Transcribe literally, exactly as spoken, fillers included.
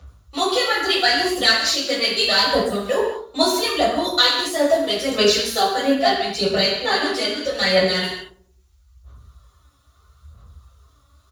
ముఖ్యమంత్రి వైఎస్ రాజశేఖర రెడ్డి నాయకత్వంలో ముస్లింలకు ఐదు శాతం రిజర్వేషన్ సౌకర్యం కల్పించే ప్రయత్నాలు జరుగుతున్నాయన్నారు.